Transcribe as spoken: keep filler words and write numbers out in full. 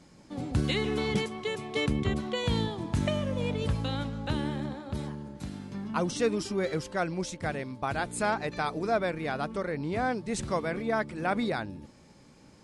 Hauze duzue euskal musikaren baratza eta udaberria datorrenian disko berriak labian.